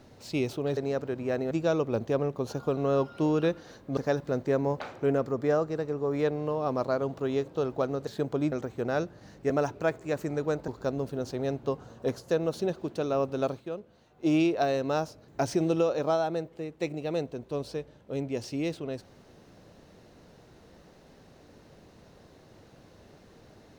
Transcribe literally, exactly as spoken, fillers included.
Sí, es una tenía prioridad a nivel política, lo planteamos en el Consejo del nueve de octubre, donde acá les planteamos lo inapropiado que era que el gobierno amarrara un proyecto del cual no tenía acción política regional y además las prácticas, a fin de cuentas, buscando un financiamiento externo sin escuchar la voz de la región y además haciéndolo erradamente, técnicamente. Entonces, hoy en día sí es una